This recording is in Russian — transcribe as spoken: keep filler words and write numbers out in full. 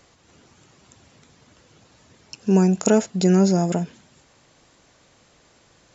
майнкрафт динозавра